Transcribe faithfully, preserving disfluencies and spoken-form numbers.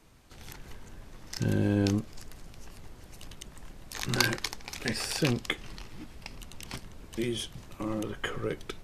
Um, now, I think these are the correct